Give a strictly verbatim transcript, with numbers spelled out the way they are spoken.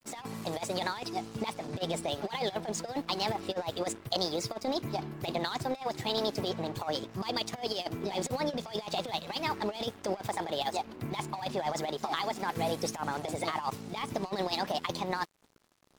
So, invest in your knowledge. Yeah. That's the biggest thing. What I learned from school, I never feel like it was any useful to me. Yeah. Like the knowledge from there was training me to be an employee. By my third year, yeah. like one year before you graduate, I feel like right now I'm ready to work for somebody else. Yeah. That's all I feel I was ready for. I was not ready to start my own business yeah. at all. That's the moment when, okay, I cannot